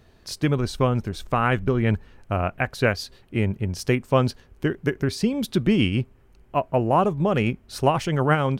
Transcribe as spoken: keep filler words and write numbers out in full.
stimulus funds. There's five billion dollars uh, excess in, in state funds. There, there, there seems to be a, a lot of money sloshing around